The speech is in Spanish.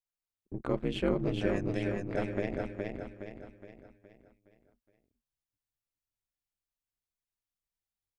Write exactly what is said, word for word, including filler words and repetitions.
Un coffee shop donde venden café, café, café, café, café.